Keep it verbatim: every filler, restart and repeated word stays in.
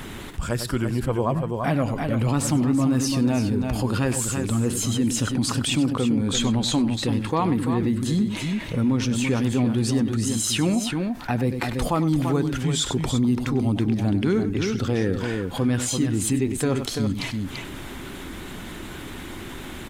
Presque devenu favorable. Alors, le Rassemblement national progresse dans la sixième circonscription comme sur l'ensemble du territoire, mais vous l'avez dit, euh, moi je suis arrivé en deuxième position avec trois mille voix de plus qu'au premier tour en deux mille vingt-deux, et je voudrais remercier les électeurs qui